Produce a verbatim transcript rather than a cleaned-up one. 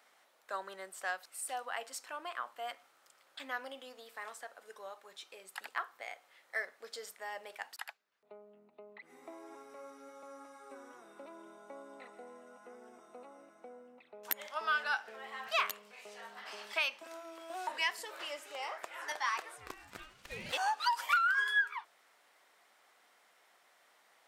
filming and stuff. So I just put on my outfit, and now I'm going to do the final step of the glow up, which is the outfit, or which is the makeup. Oh my god. Yeah. Okay. We have Sophia's gift. The bags.